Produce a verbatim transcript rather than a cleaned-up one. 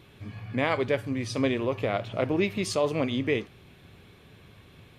Matt would definitely be somebody to look at. I believe he sells them on eBay.